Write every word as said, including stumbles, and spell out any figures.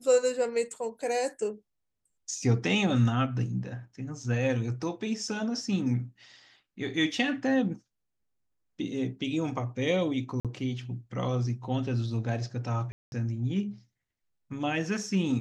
planejamento concreto? Se eu tenho nada ainda, tenho zero. Eu tô pensando assim, eu, eu tinha até pe- eh, peguei um papel e coloquei tipo prós e contras dos lugares que eu tava pensando em ir, mas assim,